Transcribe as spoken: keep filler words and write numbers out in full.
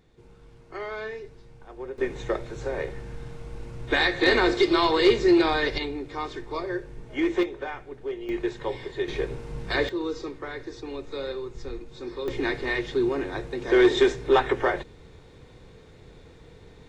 Alright. And what did the instructor say? Back then, I was getting all A's in, uh, in concert choir. You think that would win you this competition? Actually, with some practice and with, uh, with some, some coaching, I can actually win it. I think. So I it's just lack of practice?